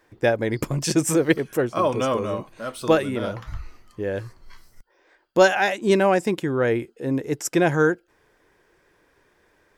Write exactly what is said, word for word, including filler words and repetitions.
that many punches of a person. Oh no, no, absolutely. But you not. know, yeah. But I, you know, I think you're right, and it's gonna hurt.